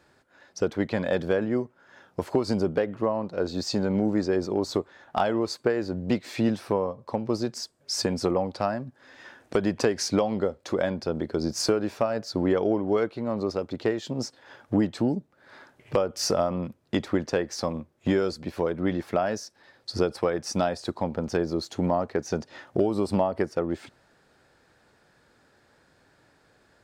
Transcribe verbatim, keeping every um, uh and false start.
so that we can add value. Of course, in the background, as you see in the movie, there is also aerospace, a big field for composites since a long time. But it takes longer to enter because it's certified. So we are all working on those applications, we too. But um, it will take some years before it really flies. So that's why it's nice to compensate those two markets, and all those markets are reflected.